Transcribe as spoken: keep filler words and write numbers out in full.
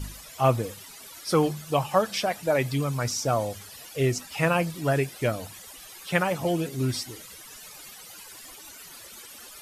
of it. So the heart check that I do on myself is, can I let it go? Can I hold it loosely?